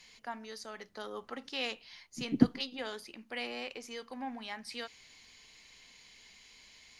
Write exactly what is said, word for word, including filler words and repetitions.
cambio, sobre todo porque siento que yo siempre he sido como muy ansiosa